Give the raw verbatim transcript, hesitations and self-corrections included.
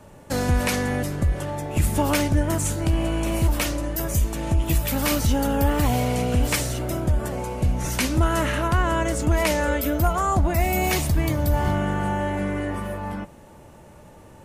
You're falling asleep, you close your eyes. In my heart is where you'll always